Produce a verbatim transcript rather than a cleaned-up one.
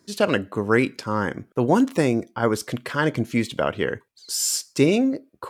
just having a great time. The one thing I was con- kind of confused about here, Sting